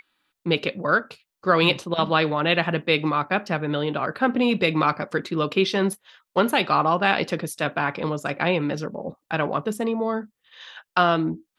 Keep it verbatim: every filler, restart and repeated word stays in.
make it work. Growing it to the level I wanted. I had a big mock-up to have a million dollar company, big mock-up for two locations. Once I got all that, I took a step back and was like, I am miserable. I don't want this anymore. Um,